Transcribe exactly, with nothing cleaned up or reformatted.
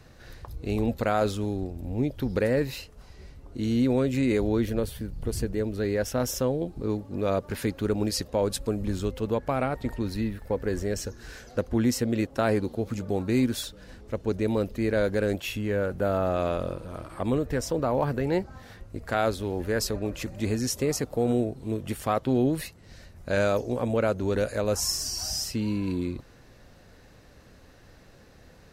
em um prazo muito breve, e onde hoje nós procedemos aí a essa ação. Eu, a Prefeitura Municipal disponibilizou todo o aparato, inclusive com a presença da Polícia Militar e do Corpo de Bombeiros, para poder manter a garantia da a manutenção da ordem, né? E caso houvesse algum tipo de resistência, como no, de fato houve, é, a moradora ela se